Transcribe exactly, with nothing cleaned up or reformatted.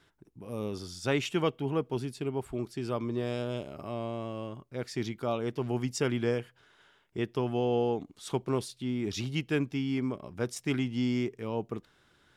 zajišťovat tuhle pozici nebo funkci za mě, jak si říkal, je to o více lidech, je to o schopnosti řídit ten tým, vést ty lidi, jo,